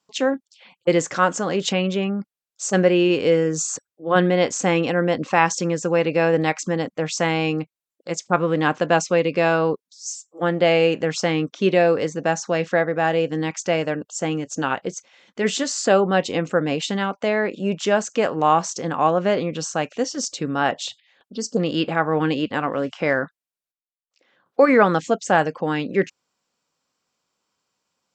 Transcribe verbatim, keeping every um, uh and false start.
culture. It is constantly changing. Somebody is one minute saying intermittent fasting is the way to go. The next minute they're saying it's probably not the best way to go. S- One day they're saying keto is the best way for everybody. The next day they're saying it's not. It's there's just so much information out there. You just get lost in all of it and you're just like, this is too much. I'm just going to eat however I want to eat and I don't really care. Or you're on the flip side of the coin. You're